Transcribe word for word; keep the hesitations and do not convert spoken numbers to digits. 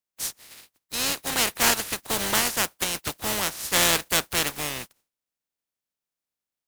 E o mercado ficou mais atento com uma certa pergunta.